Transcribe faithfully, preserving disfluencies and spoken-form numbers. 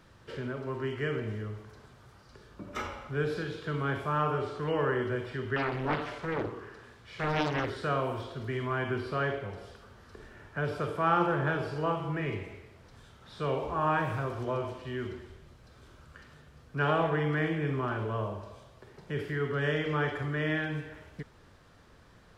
and it will be given you. This is to my Father's glory that you bear much fruit, showing yourselves to be my disciples. As the Father has loved me, so I have loved you. Now remain in my love. If you obey my command,